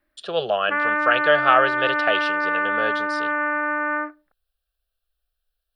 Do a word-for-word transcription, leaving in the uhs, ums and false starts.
to a line from Frank O'Hara's Meditations in an Emergency.